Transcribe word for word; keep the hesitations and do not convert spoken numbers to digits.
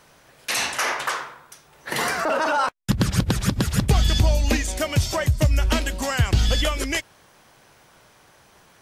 Fuck the police coming straight from the underground. A young nigga.